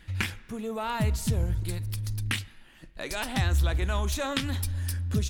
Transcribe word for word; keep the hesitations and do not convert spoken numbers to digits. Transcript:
Pulley wide circuit. I got hands like an ocean. Push